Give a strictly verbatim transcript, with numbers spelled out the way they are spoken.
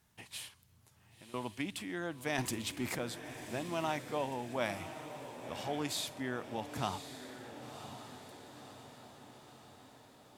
And it'll be to your advantage, because then when I go away, the Holy Spirit will come.